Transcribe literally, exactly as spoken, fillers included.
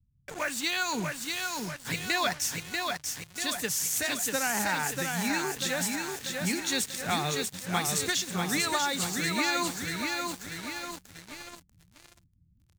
It was you! It was you! I knew it! I knew it! Just a sense that I had that you just, you just, uh, my suspicions, my realized for you, for you.